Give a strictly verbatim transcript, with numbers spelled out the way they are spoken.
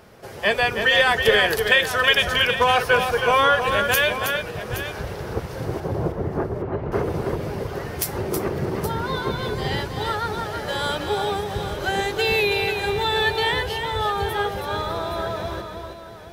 And then and reactivators. Then reactivators. Takes her a minute to process the card, and then...